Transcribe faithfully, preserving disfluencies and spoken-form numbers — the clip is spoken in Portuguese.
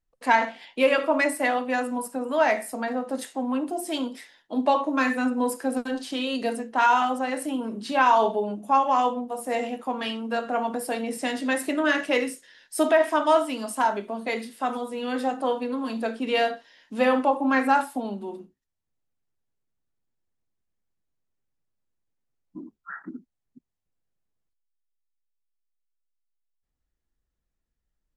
Cai. E aí eu comecei a ouvir as músicas do Exo, mas eu tô, tipo, muito assim, um pouco mais nas músicas antigas e tal. Aí, assim, de álbum, qual álbum você recomenda pra uma pessoa iniciante, mas que não é aqueles super famosinhos, sabe? Porque de famosinho eu já tô ouvindo muito. Eu queria ver um pouco mais a fundo.